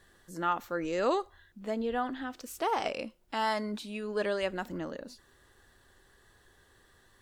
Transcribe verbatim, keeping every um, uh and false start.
is not for you, then you don't have to stay. And you literally have nothing to lose.